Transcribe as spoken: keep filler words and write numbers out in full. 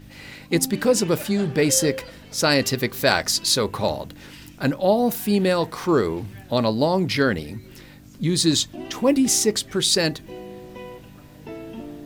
It's because of a few basic scientific facts, so-called. An all-female crew on a long journey uses twenty-six percent